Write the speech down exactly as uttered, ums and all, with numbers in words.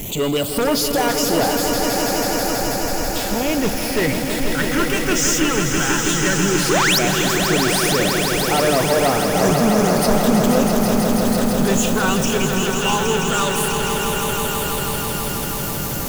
So we have four stacks left. Trying to think. I could get the shield back. You guys need a shield back. Pretty sick. I don't know, hold on. This round's gonna be all about.